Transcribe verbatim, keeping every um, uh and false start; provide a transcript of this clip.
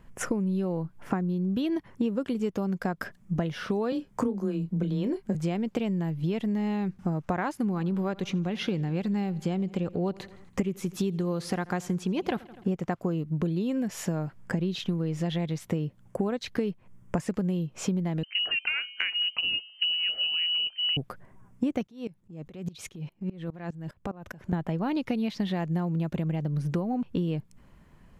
Цхунью фаминьбин, и выглядит он как большой круглый блин в диаметре, наверное, по-разному, они бывают очень большие, наверное, в диаметре от тридцати до сорока сантиметров. И это такой блин с коричневой зажаристой корочкой, посыпанный семенами. И такие я периодически вижу в разных палатках на Тайване, конечно же. Одна у меня прямо рядом с домом. И